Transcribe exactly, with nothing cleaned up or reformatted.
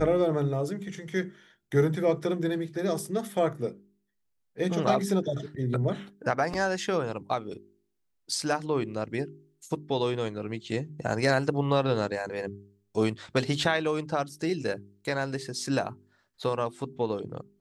karar vermen lazım ki çünkü görüntü ve aktarım dinamikleri aslında farklı. En Hı, çok abi. hangisine daha çok ilgin var? Ya ben genelde şey oynarım abi. Silahlı oyunlar bir. Futbol oyun oynarım iki. Yani genelde bunlar döner yani benim oyun. Böyle hikayeli oyun tarzı değil de genelde işte silah. Sonra futbol oyunu.